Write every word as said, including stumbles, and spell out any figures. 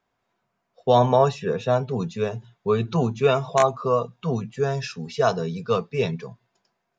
黄毛雪山杜鹃为杜鹃花科杜鹃属下的一个变种。